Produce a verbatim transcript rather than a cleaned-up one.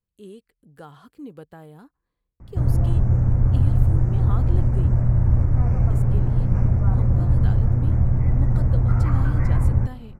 ایک گاہک نے بتایا کہ اس کے ایئر فون میں آگ لگ گئی۔ اس کے لیے ہم پر عدالت میں مقدمہ چلایا جا سکتا ہے۔